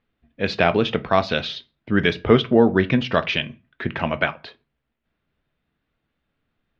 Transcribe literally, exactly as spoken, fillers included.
established a process through this post-war reconstruction could come about.